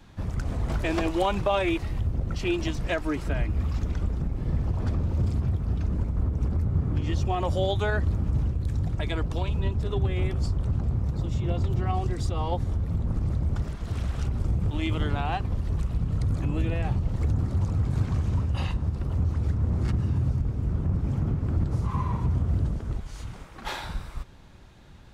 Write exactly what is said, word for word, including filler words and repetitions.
And then one bite changes everything. You just want to hold her. I got her pointing into the waves so she doesn't drown herself. Believe it or not. And look at that.